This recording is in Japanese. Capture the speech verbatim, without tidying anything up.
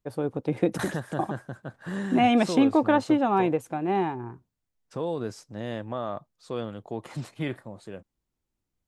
そういうこと言うときっと。ね、今そうですね、ち深刻らしょっと。いじゃないですかね。そうですね。まあ、そういうのに貢献できるかもしれない。